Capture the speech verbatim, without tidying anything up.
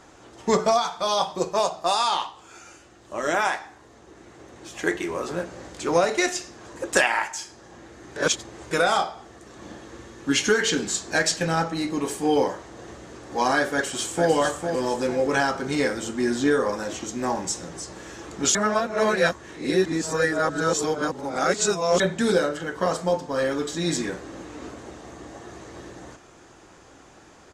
Alright. It's tricky, wasn't it? Did you like it? Look at that. Check it out. Restrictions. X cannot be equal to four. Why? If x was four, x was four, well then what would happen here? This would be a zero, and that's just nonsense. I'm just going to do that. I'm just going to cross multiply here. It looks easier.